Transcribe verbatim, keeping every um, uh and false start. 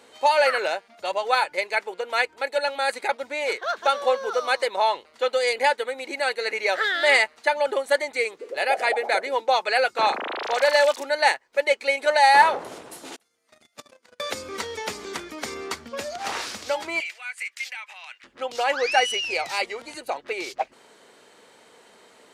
เพราะอะไรนั่นเหรอก็เพราะว่าเทรนด์การปลูกต้นไม้มันกำลังมาสิครับคุณพี่บางคนปลูกต้นไม้เต็มห้องจนตัวเองแทบจะไม่มีที่นอนกันเลยทีเดียวแม่ช่างลงทุนซะจริงๆและถ้าใครเป็นแบบที่ผมบอกไปแล้วล่ะก็บอกได้เลยว่าคุณนั่นแหละเป็นเด็กกรีนเขาแล้วน้องมี่วาสิทธิ์จินดาพรหนุ่มน้อยหัวใจสีเขียวอายุยี่สิบสองปี